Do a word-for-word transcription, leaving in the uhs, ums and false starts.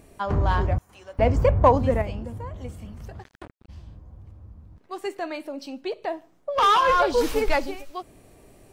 Lá. Deve ser polder ainda. Licença. Vocês também são Team Pita? Lógico que a gente...